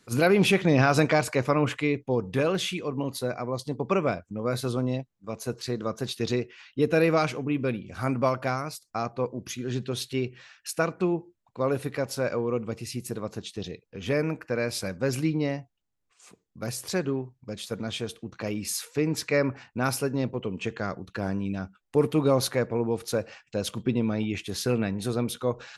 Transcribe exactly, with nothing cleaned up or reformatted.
Zdravím všechny házenkářské fanoušky po delší odmlce a vlastně poprvé v nové sezóně dvacet tři dvacet čtyři je tady váš oblíbený handbalcast, a to u příležitosti startu kvalifikace Euro dva tisíce dvacet čtyři žen, které se ve Zlíně ve středu ve čtvrt na šest utkají s Finskem, následně potom čeká utkání na portugalské palubovce. V té skupině mají ještě silné Nizozemsko